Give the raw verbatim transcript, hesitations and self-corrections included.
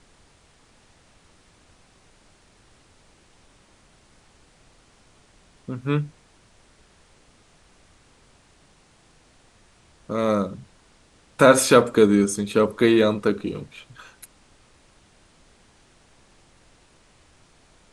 Hı hı. Ha. Ters şapka diyorsun. Şapkayı yan takıyormuş.